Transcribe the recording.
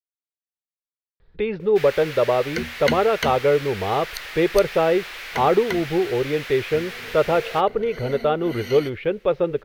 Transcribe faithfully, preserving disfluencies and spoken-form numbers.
પેટીઝનું button દબાવી તમારા કાગળનું માપ, પેપર સાઇઝ, આડું ઊભું ઓરિએન્ટેશન તથા છાપની ઘનતાનું રિઝોલ્યુશન પસંદ કરો.